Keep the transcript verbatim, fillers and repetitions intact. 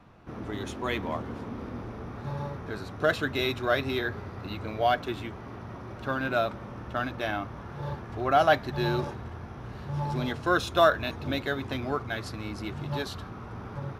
for your spray bar. There's this pressure gauge right here that you can watch as you turn it up, turn it down. But what I like to do is when you're first starting it, to make everything work nice and easy, if you just